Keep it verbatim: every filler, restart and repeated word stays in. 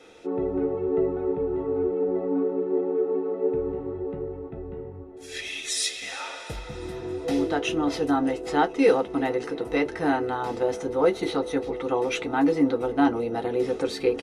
Tačno sedamnaest sati od ponedeljka do petka na dvesta dvojici sociokulturološki magazin. Dobar dan u ime realizatorske ekipe